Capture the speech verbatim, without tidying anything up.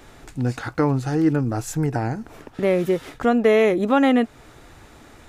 네, 가까운 사이는 맞습니다. 네, 이제 그런데 이번에는